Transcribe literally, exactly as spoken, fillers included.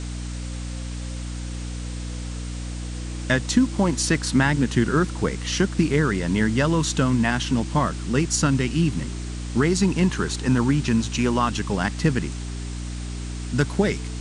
A two point six magnitude earthquake shook the area near Yellowstone National Park late Sunday evening, raising interest in the region's geological activity. The quake,